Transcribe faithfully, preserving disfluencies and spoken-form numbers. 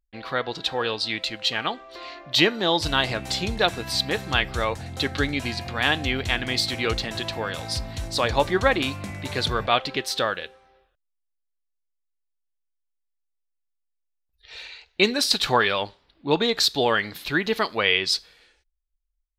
Incredible Tutorials YouTube channel. Jim Mills and I have teamed up with Smith Micro to bring you these brand new Anime Studio ten tutorials. So I hope you're ready because we're about to get started. In this tutorial, we'll be exploring three different ways